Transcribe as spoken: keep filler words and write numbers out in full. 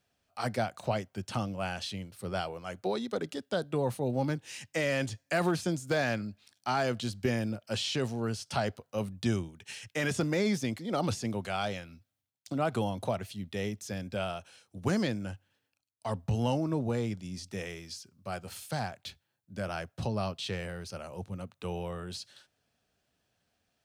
I got quite the tongue lashing for that one. Like, boy, you better get that door for a woman. And ever since then, I have just been a chivalrous type of dude. And it's amazing. You know, I'm a single guy and, you know, I go on quite a few dates, and uh, women are blown away these days by the fact that I pull out chairs, that I open up doors,